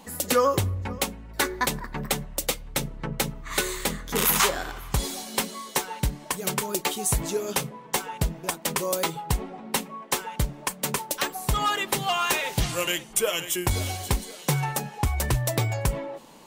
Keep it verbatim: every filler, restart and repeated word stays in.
Yo. Kiss ya. Young boy, kiss ya. Black boy. I'm sorry, boy. Rubbing touches.